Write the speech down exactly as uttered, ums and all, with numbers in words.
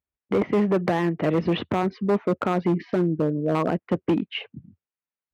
This is the band that is responsible for causing sunburn while at the beach.